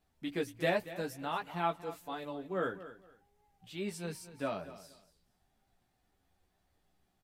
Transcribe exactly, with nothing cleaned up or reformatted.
because death does not have the final word. Jesus does.